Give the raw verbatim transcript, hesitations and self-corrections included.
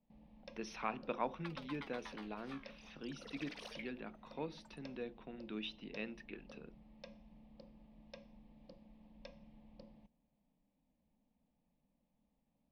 Deshalb brauchen wir das langfristige Ziel der Kostendeckung durch die Entgelte.